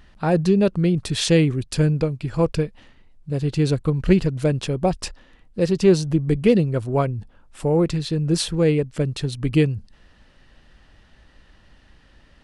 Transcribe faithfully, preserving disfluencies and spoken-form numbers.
I do not mean to say, returned Don Quixote, that it is a complete adventure, but that it is the beginning of one, for it is in this way adventures begin.